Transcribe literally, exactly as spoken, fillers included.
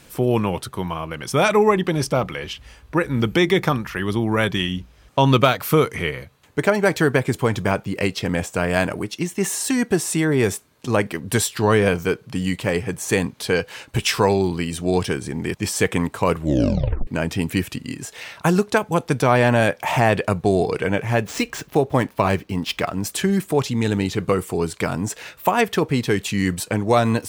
four nautical mile limit. So that had already been established. Britain, the bigger country, was already on the back foot here. But coming back to Rebecca's point about the H M S Diana, which is this super serious like destroyer that the U K had sent to patrol these waters in the, this second Cod War, nineteen fifties. I looked up what the Diana had aboard, and it had six four point five inch guns, two forty millimeter Bofors guns, five torpedo tubes, and one